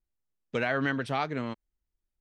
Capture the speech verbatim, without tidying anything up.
But I remember talking to him